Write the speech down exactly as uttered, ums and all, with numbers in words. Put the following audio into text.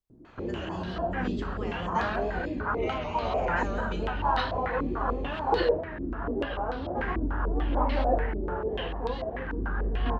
Essa vídeo com ela, tá? É, ela me...